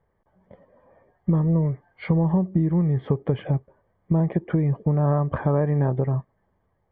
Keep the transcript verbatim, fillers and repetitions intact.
ممنون. شماها بیرونین صبح تا شب. من که توی این خونه‌ام خبری ندارم.